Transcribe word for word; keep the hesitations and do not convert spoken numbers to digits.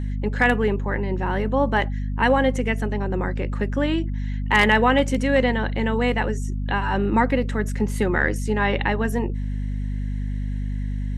incredibly important and valuable, but I wanted to get something on the market quickly. And I wanted to do it in a in a way that was um, marketed towards consumers. You know, I, I wasn't